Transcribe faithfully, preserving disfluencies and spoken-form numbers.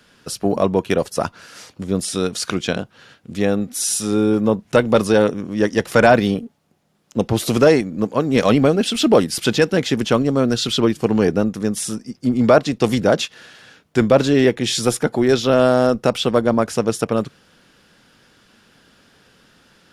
zespół albo kierowca, mówiąc w skrócie. Więc no tak bardzo jak, jak Ferrari, no po prostu wydaje, no on, nie, oni mają najszybszy bolid. Przeciętnie jak się wyciągnie, mają najszybszy bolid Formuły jeden, więc im, im bardziej to widać, tym bardziej jakoś zaskakuje, że ta przewaga Maxa Verstappena